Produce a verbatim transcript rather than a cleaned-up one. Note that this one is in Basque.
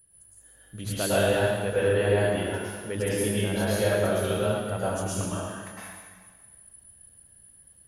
Biztanleak berbereak dira, beltzekin nahasiak batzuetan eta panzuzuma.